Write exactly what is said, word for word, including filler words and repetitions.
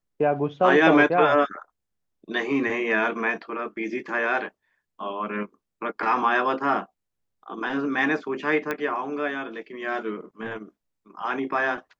क्या गुस्सा हाँ उस्सा यार, हो मैं क्या? थोड़ा, नहीं नहीं यार, मैं थोड़ा बिजी था यार, और थोड़ा काम आया हुआ था। अब मैं मैंने सोचा ही था कि आऊंगा यार, लेकिन यार मैं आ नहीं पाया।